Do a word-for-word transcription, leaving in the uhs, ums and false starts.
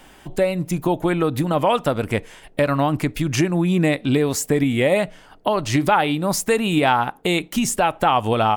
autentico quello di una volta, perché erano anche più genuine le osterie. Oggi vai in osteria e chi sta a tavola